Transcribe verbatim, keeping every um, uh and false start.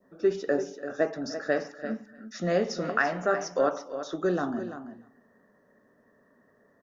ermöglicht es Rettungskräften, schnell zum Einsatzort zu gelangen.